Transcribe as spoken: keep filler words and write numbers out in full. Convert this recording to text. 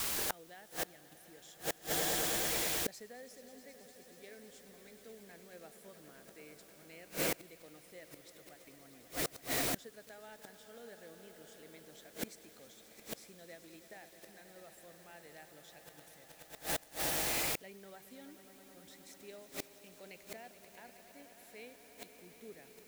audaz y ambicioso. Las edades del hombre constituyeron en su momento una nueva forma de exponer y de conocer nuestro patrimonio. No se trataba tan solo de reunir los elementos artísticos, sino de habilitar una nueva forma de darlos a conocer. La innovación consistió en conectar arte, fe y cultura